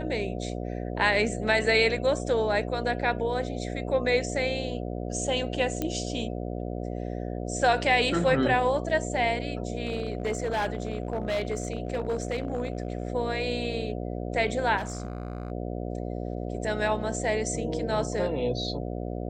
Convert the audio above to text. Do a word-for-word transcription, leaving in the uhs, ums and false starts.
Exatamente. Aí, mas aí ele gostou. Aí quando acabou, a gente ficou meio sem, sem o que assistir. Só que aí foi Uhum. pra outra série de, desse lado de comédia, assim, que eu gostei muito, que foi Ted Lasso. Que também é uma série, assim, que, Não nossa, conheço.